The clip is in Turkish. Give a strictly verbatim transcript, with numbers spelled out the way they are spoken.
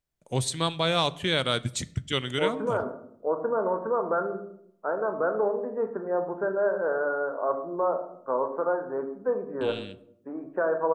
Osimhen bayağı atıyor herhalde. Çıktıkça onu görüyorum da. Osimhen, Osimhen, Osimhen ben aynen ben de onu diyecektim ya bu sene e, aslında Galatasaray zevkli de gidiyor. Hmm. Bir iki ay falan